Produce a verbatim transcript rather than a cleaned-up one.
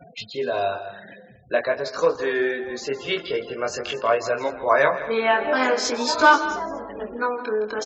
expliquer la, la catastrophe de, de cette ville qui a été massacrée par les Allemands pour rien. Mais après, c'est l'histoire. Maintenant, on peut pas